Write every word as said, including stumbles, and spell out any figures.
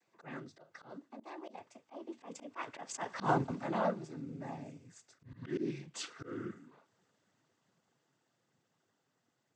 grounds dot com, and then we looked at baby photo photographs dot com, and I was amazed. Me too.